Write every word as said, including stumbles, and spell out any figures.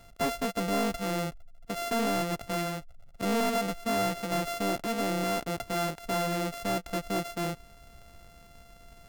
This was a long time, the summer of the town, and none of the fellows of our court ever met in clubs or in club positions.